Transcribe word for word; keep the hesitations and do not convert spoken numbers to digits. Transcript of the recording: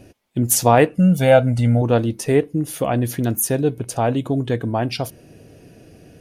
Im zweiten werden die Modalitäten für eine finanzielle Beteiligung der Gemeinschaft